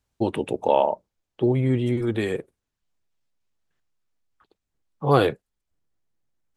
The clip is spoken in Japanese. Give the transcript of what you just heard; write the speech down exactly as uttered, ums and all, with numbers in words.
仕事とか、どういう理由で？はい。